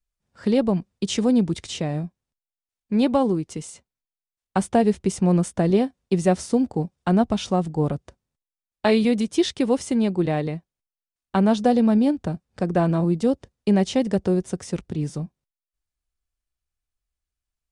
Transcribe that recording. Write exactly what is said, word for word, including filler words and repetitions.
хлебом и чего-нибудь к чаю. Не балуйтесь. Оставив письмо на столе и взяв сумку, она пошла в город. А ее детишки вовсе не гуляли. Она ждали момента, когда она уйдет, и начать готовиться к сюрпризу.